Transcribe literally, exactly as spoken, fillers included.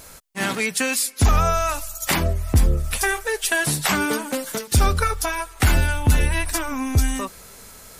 Can we just talk? Can we just talk? Talk about where we're going.